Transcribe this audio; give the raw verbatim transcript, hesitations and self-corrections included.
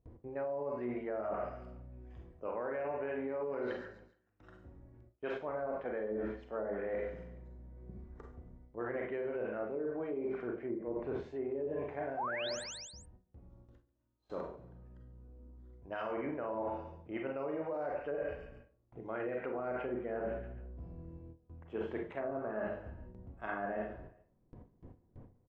You know, the uh, the Oriental video is just went out today. It's Friday. We're gonna give it another week for people to see it and comment. So now you know, even though you watched it, you might have to watch it again just to comment on it.